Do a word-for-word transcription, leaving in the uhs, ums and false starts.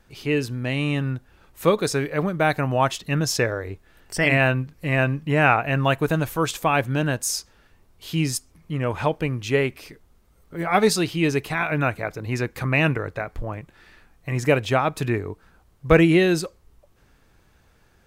his main focus. I, I went back and watched Emissary. Same. And, and yeah, and like within the first five minutes, he's, you know, helping Jake. Obviously, he is a cap, not a captain. He's a commander at that point, and he's got a job to do. But he is